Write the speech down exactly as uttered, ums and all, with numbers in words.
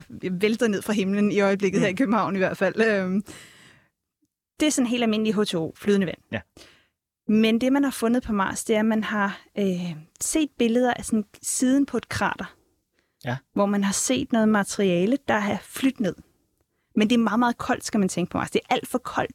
vælter ned fra himlen i øjeblikket mm. her i København i hvert fald. Det er sådan helt almindelig H to O, flydende vand. Ja. Men det, man har fundet på Mars, det er, at man har øh, set billeder af sådan siden på et krater, ja. Hvor man har set noget materiale, der er flyttet ned. Men det er meget, meget koldt, skal man tænke på Mars. Det er alt for koldt